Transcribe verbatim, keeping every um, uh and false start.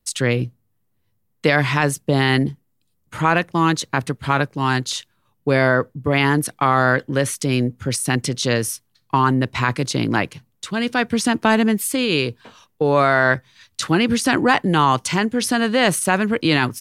industry, there has been product launch after product launch where brands are listing percentages on the packaging, like twenty-five percent vitamin C or twenty percent retinol, ten percent of this, seven percent, you know,